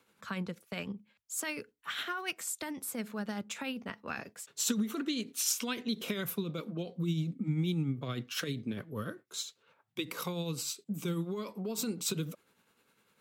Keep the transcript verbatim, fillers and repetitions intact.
kind of thing. So how extensive were their trade networks? So we've got to be slightly careful about what we mean by trade networks, because there were, wasn't sort of